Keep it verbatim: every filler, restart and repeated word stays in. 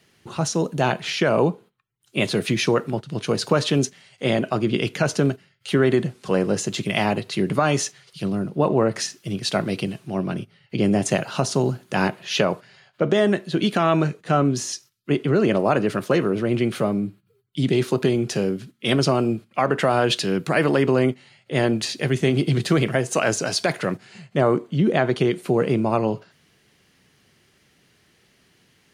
hustle dot show, answer a few short multiple choice questions, and I'll give you a custom curated playlist that you can add to your device. You can learn what works and you can start making more money. Again, that's at hustle dot show. But Ben, so e-com comes really in a lot of different flavors, ranging from eBay flipping to Amazon arbitrage to private labeling and everything in between, right? It's a, a spectrum. Now, you advocate for a model